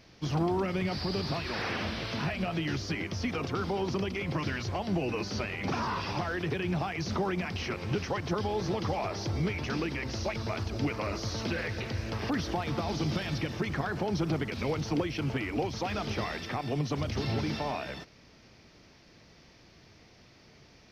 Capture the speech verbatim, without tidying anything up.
Revving up for the title. Hang on to your seats. See the Turbos and the Gay Brothers humble the same. Hard-hitting, high-scoring action. Detroit Turbos Lacrosse. Major League excitement with a stick. First five thousand fans get free car phone certificate. No installation fee. Low sign-up charge. Compliments of Metro twenty-five.